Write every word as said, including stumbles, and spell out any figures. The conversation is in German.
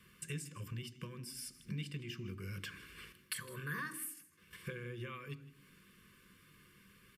ist auch nicht bei uns, nicht in die Schule gehört. Thomas? Äh, ja, ich...